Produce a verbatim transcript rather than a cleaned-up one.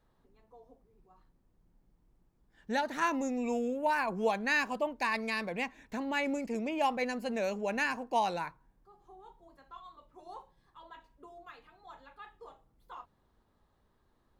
ยังโกหกอยู่อีกวะแล้วถ้ามึงรู้ว่าหัวหน้าเขาต้องการงานแบบนี้ทำไมมึงถึงไม่ยอมไปนำเสนอหัวหน้าเขาก่อนล่ะก็เพราะว่ากูจะต้องเอามาพิสูจเอามาดูใหม่ทั้งหมดแล้วก็ตรวจสอบ